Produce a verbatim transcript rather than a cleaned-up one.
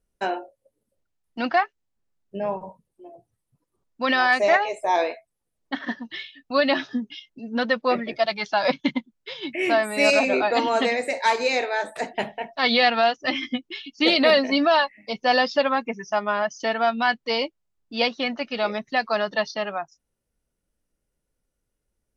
¿Nunca? No, no, Bueno, no sé acá, a qué sabe. bueno, no te puedo explicar a qué sabe. Sabe medio raro. Sí, como debe ser, a hierbas. A hierbas. Sí, no, encima está la yerba que se llama yerba mate y hay gente que lo mezcla con otras yerbas.